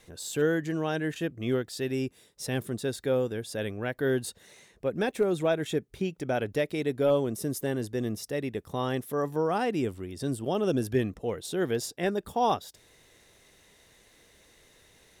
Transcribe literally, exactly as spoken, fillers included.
A surge in ridership, New York City, San Francisco, they're setting records. But Metro's ridership peaked about a decade ago and since then has been in steady decline for a variety of reasons. One of them has been poor service and the cost.